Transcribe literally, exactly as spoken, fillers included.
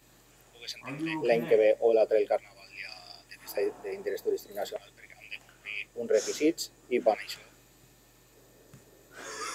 l'any que ve o l'altre el carnaval ja d'interès turístic nacional, perquè han de complir uns requisits i van això.